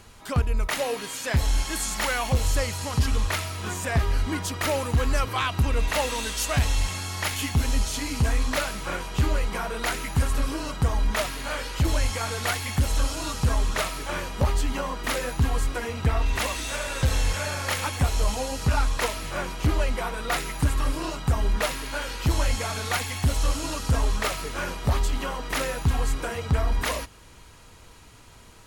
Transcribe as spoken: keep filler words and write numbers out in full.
Cut in the cul-de-sac. This is where Jose front you them is at. Meet your quota whenever I put a quote on the track. Keeping the G ain't nothing. You ain't gotta like it cause the hood don't love it. You ain't gotta like it cause the hood don't love it. Watch a young player do his thing out public. I got the whole block up. You ain't gotta like it cause the hood don't love it. You ain't gotta like it cause the hood don't love it. Watch a young player do his thing out public.